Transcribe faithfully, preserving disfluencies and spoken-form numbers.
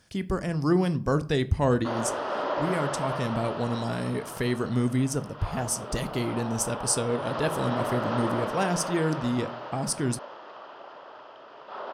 Keeper and Ruin Birthday Parties. We are talking about one of my favorite movies of the past decade in this episode. Uh, definitely my favorite movie of last year, the Oscars.